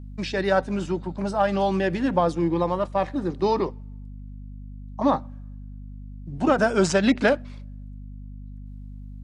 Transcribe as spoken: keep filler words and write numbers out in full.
şeriatımız, hukukumuz aynı olmayabilir. Bazı uygulamalar farklıdır. Doğru. Ama burada özellikle